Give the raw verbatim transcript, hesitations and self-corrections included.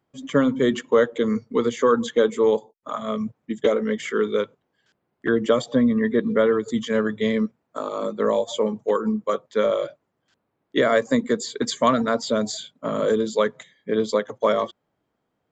turn the page quick, and with a shortened schedule, um, you've got to make sure that you're adjusting and you're getting better with each and every game. Uh, they're all so important, but uh, yeah, I think it's it's fun in that sense. Uh, it is like it is like a playoff.